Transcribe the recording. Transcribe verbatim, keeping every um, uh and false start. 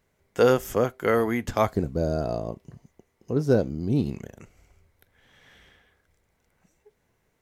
The fuck are we talking about? What does that mean, man?